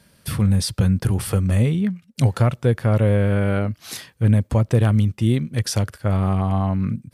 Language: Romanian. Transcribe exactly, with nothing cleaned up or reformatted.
Mindfulness pentru femei, o carte care ne poate reaminti, exact ca